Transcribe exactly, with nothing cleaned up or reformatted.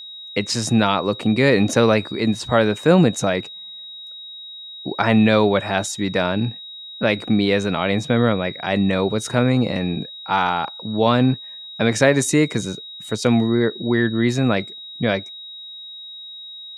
it's just not looking good. And so like in this part of the film, it's like, I know what has to be done. Like me as an audience member, I'm like, I know what's coming. And uh, one, I'm excited to see it because for some weird, weird reason, like you're like,